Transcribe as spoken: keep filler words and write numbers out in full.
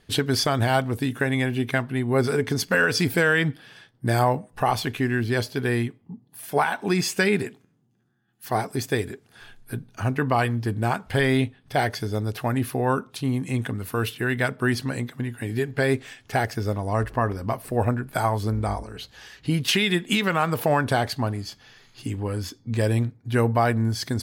relationship his son had with the Ukrainian energy company. Was it a conspiracy theory? Now, prosecutors yesterday flatly stated, flatly stated that Hunter Biden did not pay taxes on the twenty fourteen income. The first year he got Burisma income in Ukraine. He didn't pay taxes on a large part of that, about four hundred thousand dollars. He cheated even on the foreign tax monies he was getting. Joe Biden's conspiracy